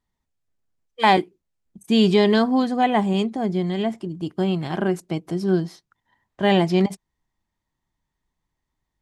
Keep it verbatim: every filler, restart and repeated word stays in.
O sea, si yo no juzgo a la gente o yo no las critico ni nada, respeto sus relaciones.